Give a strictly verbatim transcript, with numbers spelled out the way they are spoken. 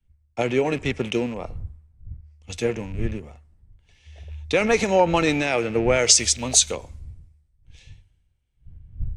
are the only people doing well, because they're doing really well. They're making more money now than they were six months ago.